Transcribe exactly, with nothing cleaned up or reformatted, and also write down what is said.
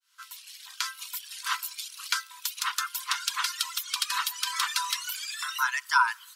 มาแล้วจาน